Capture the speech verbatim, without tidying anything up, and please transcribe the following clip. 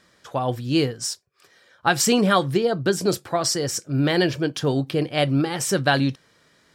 twelve years. I've seen how their business process management tool can add massive value